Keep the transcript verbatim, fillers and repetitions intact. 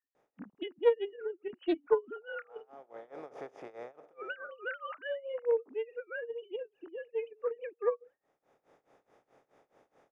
Ah, bueno, sí es cierto.